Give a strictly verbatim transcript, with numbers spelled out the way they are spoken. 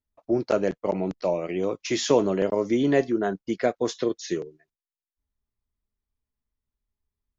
punta del promontorio ci sono le rovine di un'antica costruzione.